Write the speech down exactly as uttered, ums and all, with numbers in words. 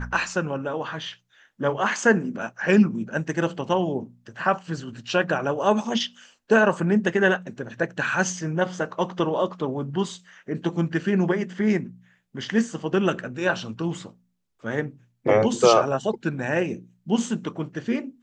أحسن والّا أوحش؟ لو أحسن يبقى حلو، يبقى أنت كده في تطوّر، تتحفّز وتتشجّع، لو أوحش تعرف إن أنت كده لأ، أنت محتاج تحسّن نَفْسك أكتر وأكتر وتبُص أنت كنت فين وبقيت فين، مش لسه فاضل لك قد إيه عشان توصل، فاهم؟ ما يعني تبُصّش أنت على خط النهاية، بُص أنت كنت فين